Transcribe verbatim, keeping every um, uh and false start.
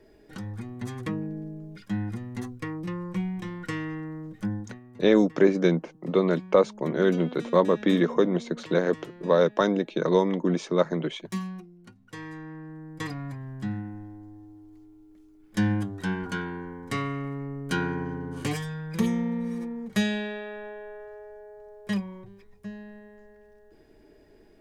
E U president Donald Tusk on öelnud, et vaba piiri hoidmiseks läheb vaja paindlikke ja loomingulisi lahendusi.